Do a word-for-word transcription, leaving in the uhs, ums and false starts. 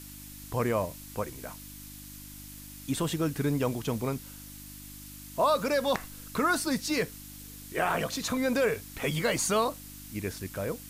버려버립니다. 이 소식을 들은 영국 정부는 아 그래 뭐 그럴 수 있지. 야 역시 청년들 패기가 있어 이랬을까요?